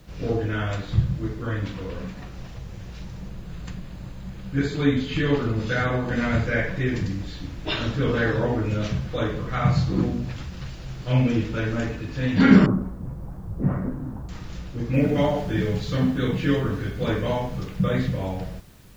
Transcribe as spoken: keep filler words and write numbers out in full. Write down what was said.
organize with Greensboro. This leaves children without organized activities until they are old enough to play for high school, only if they make the team. With more ball fields, Summerfield children could play ball, baseball